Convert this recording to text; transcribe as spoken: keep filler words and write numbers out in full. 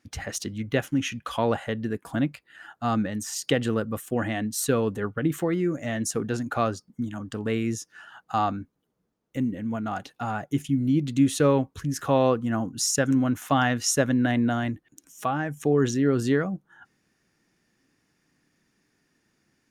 tested, you definitely should call ahead to the clinic um, and schedule it beforehand so they're ready for you and so it doesn't cause, you know, delays um, and, and whatnot. Uh, if you need to do so, please call, you know, seven one five, seven nine nine, five four zero zero.